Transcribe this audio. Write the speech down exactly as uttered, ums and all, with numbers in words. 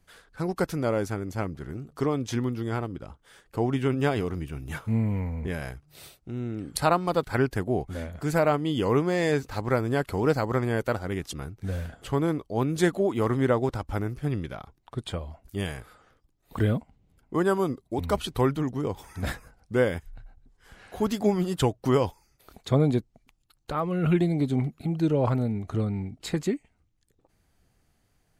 한국 같은 나라에 사는 사람들은 그런 질문 중에 하나입니다. 겨울이 좋냐, 여름이 좋냐. 음. 예. 음, 사람마다 다를 테고, 네. 그 사람이 여름에 답을 하느냐, 겨울에 답을 하느냐에 따라 다르겠지만, 네. 저는 언제고 여름이라고 답하는 편입니다. 그쵸. 예. 그래요? 왜냐면, 옷값이 음. 덜 들고요. 네. 네. 코디 고민이 적고요. 저는 이제, 땀을 흘리는 게 좀 힘들어 하는 그런 체질?